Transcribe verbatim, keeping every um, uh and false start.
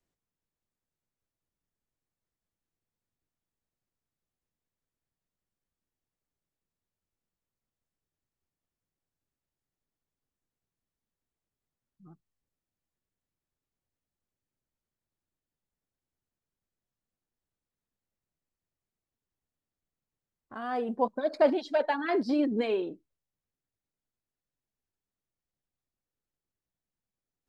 Ah, é importante que a gente vai estar na Disney.